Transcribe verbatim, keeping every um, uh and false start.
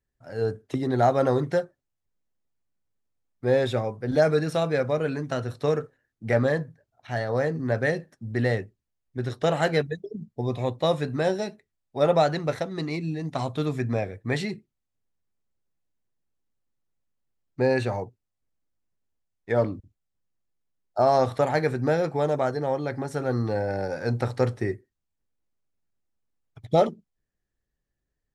أه، تيجي نلعبها انا وانت. ماشي يا حب، اللعبة دي صعب، عبارة اللي انت هتختار جماد، حيوان، نبات، بلاد. بتختار حاجة بينهم وبتحطها في دماغك، وانا بعدين بخمن ايه اللي انت حطيته في دماغك. ماشي. ماشي يا حب. يلا. اه، اختار حاجة في دماغك وانا بعدين اقول لك مثلا آه انت اخترت ايه. اخترت.